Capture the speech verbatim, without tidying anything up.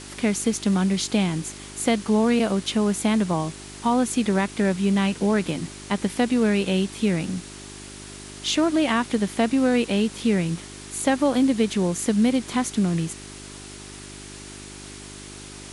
healthcare system understands, said Gloria Ochoa Sandoval, Policy Director of Unite Oregon, at the February eighth hearing. Shortly after the February eighth hearing, several individuals submitted testimonies